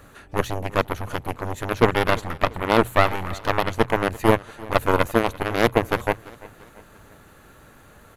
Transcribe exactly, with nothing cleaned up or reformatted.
Los sindicatos U G T y Comisiones Obreras, la patronal F A B, las cámaras de comercio, la Federación Asturiana de Concejo